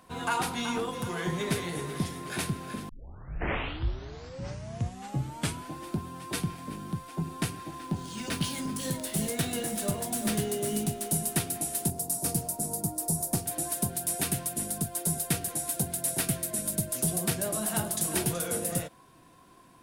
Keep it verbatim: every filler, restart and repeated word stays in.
I'll be your friend.